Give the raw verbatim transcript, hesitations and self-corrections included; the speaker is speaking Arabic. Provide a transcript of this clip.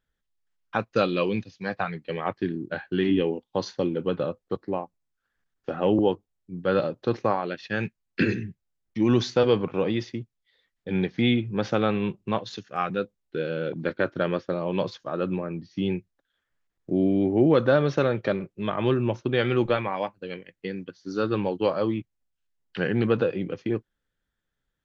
حتى لو انت سمعت عن الجامعات الأهلية والخاصة اللي بدأت تطلع، فهو بدأت تطلع علشان يقولوا السبب الرئيسي إن في مثلا نقص في أعداد آه، دكاترة مثلا، أو نقص في أعداد مهندسين. وهو ده مثلا كان معمول المفروض يعملوا جامعة واحدة جامعتين، بس زاد الموضوع قوي لأن بدأ يبقى فيه